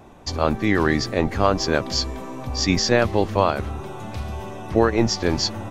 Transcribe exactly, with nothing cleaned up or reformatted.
on theories and concepts, see sample five. For instance,